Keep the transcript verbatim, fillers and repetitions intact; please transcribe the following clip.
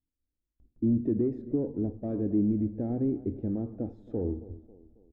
In tedesco la paga dei militari è chiamata "Sold".